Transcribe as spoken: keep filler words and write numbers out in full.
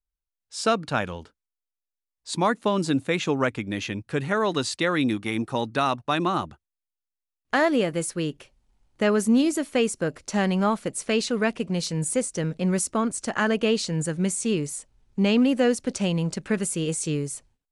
Subtitled: Smartphones and facial recognition could herald a scary new game called Daub by Mob. Earlier this week, there was news of Facebook turning off its facial recognition system in response to allegations of misuse, namely those pertaining to privacy issues.